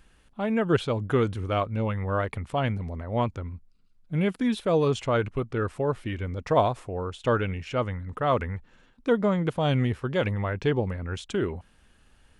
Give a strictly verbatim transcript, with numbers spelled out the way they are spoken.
I never sell goods without knowing where I can find them when I want them, and if these fellows try to put their forefeet in the trough or start any shoving and crowding, they're going to find me forgetting my table manners too.